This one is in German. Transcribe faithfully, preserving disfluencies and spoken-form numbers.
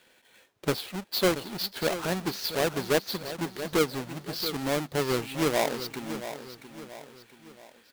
Das Flugzeug ist für ein bis zwei Besatzungsmitglieder sowie bis zu neun Passagiere ausgelegt.